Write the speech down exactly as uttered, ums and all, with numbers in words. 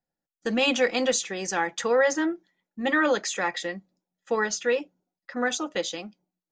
The major industries are tourism, mineral extraction, forestry, commercial fishing,